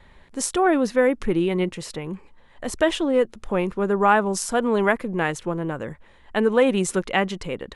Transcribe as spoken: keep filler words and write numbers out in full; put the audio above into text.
The story was very pretty and interesting, especially at the point where the rivals suddenly recognized one another, and the ladies looked agitated.